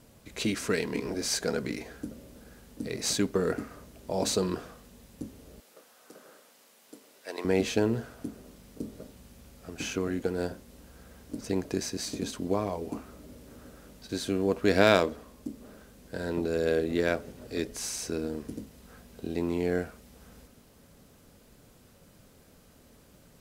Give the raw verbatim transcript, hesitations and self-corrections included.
keyframing. This is going to be a super awesome animation. I'm sure you're gonna think this is just wow. So this is what we have, and uh, yeah, it's uh, linear